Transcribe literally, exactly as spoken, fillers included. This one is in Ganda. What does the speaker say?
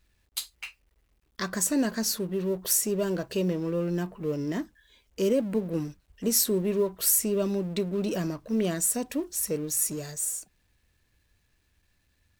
Akasana kasuubirwa okusiiba nga keememula olunaku lwonna era ebbugumu lisuubirwa okusiiba mu diguli amakumi asatu Celsius.